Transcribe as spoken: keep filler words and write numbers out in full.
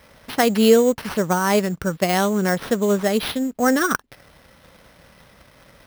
this ideal to survive and prevail in our civilization or not?